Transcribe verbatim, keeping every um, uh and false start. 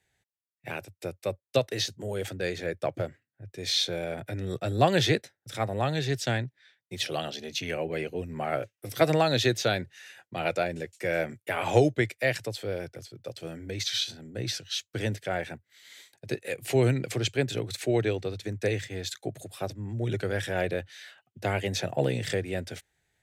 Ja, dat, dat, dat, dat is het mooie van deze etappe. Het is uh, een, een lange zit. Het gaat een lange zit zijn. Niet zo lang als in de Giro bij Jeroen, maar het gaat een lange zit zijn. Maar uiteindelijk uh, ja, hoop ik echt dat we, dat we, dat we een, meesters, een meestersprint krijgen. Het, voor, hun, voor de sprint is ook het voordeel dat het wind tegen is. De kopgroep gaat moeilijker wegrijden. Daarin zijn alle ingrediënten